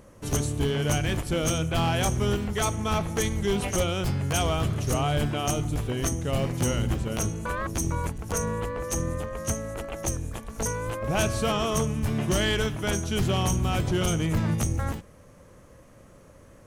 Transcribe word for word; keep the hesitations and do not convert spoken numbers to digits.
Twisted and it turned, I often got my fingers burned. Now I'm trying not to think of Journey's End. I've had some great adventures on my journey.